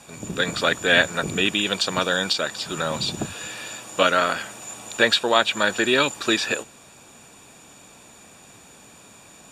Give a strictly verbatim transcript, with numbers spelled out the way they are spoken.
and things like that, and then maybe even some other insects, who knows. But uh, thanks for watching my video. Please hit